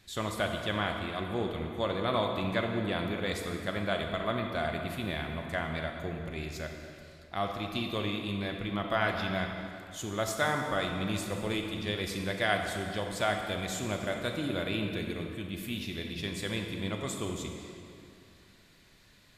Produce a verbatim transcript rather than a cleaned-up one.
sono stati chiamati al voto nel cuore della notte, ingarbugliando il resto del calendario parlamentare di fine anno, Camera compresa. Altri titoli in prima pagina sulla Stampa: il ministro Poletti gela i sindacati sul Jobs Act, nessuna trattativa, reintegro più difficile, licenziamenti meno costosi.